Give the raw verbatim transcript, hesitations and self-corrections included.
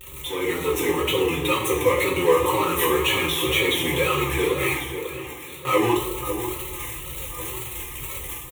Later that they were told to dump the buck into our corner for a chance to chase me down and kill me. I won't, I won't.